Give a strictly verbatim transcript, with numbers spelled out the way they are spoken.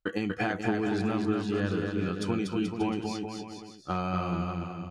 impactful with his numbers. He had a, you know, twenty-three points. Um,